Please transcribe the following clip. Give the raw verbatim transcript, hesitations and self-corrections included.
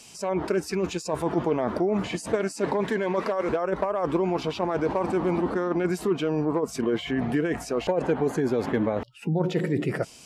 S-a întreținut ce s-a făcut până acum și sper să continue măcar de a repara drumuri și așa mai departe, pentru că ne distrugem roțile și direcția. Foarte puțin s-au schimbat. Sub orice critică.